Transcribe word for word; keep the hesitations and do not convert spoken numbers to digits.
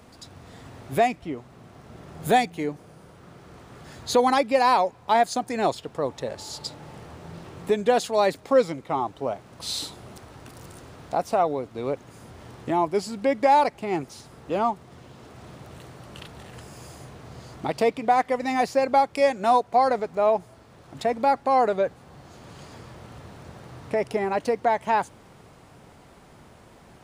Thank you. Thank you. So when I get out, I have something else to protest. The industrialized prison complex. That's how we'll do it. You know, this is big data, Kens. You know? Am I taking back everything I said about Ken? No, part of it, though. I'm taking back part of it. Okay, Ken, I take back half.